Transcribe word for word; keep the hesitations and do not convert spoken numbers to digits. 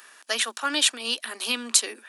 They shall punish me and him too.